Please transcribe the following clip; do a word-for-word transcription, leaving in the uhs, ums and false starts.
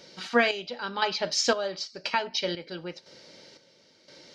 afraid I might have soiled the couch a little with